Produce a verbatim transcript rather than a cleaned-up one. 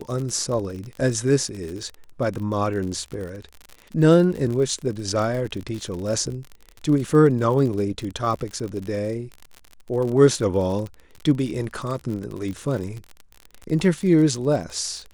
unsullied as this is by the modern spirit, none in which the desire to teach a lesson, to refer knowingly to topics of the day, or worst of all, to be incontinently funny, interferes less